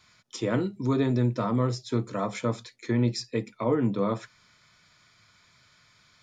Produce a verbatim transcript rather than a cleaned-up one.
Thern wurde in dem damals zur Grafschaft Königsegg-Aulendorf